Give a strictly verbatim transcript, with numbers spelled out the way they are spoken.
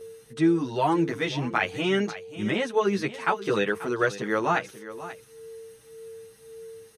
do long division by hand, you may as well use a calculator for the rest of your life.